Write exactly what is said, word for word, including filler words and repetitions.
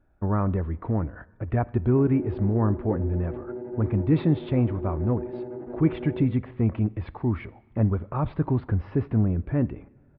around every corner. Adaptability is more important than ever. When conditions change without notice, quick strategic thinking is crucial. And with obstacles consistently impending,